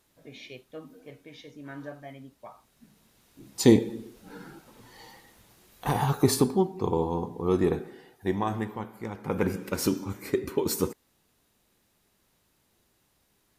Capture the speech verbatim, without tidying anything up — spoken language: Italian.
pescetto, che il pesce si mangia bene di qua. Sì. Eh, a questo punto, voglio dire, rimane qualche altra dritta su qualche posto